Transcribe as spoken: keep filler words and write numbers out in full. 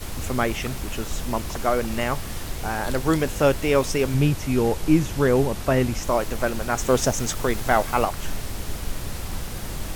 information, which was months ago and now. Uh, and a rumoured third D L C of Meteor is real, a barely started development. That's for Assassin's Creed Valhalla.